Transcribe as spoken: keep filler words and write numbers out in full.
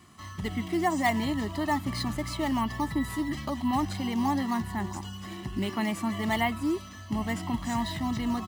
Depuis plusieurs années, le taux d'infections sexuellement transmissibles augmente chez les moins de vingt-cinq ans. Méconnaissance des maladies, mauvaise compréhension des modes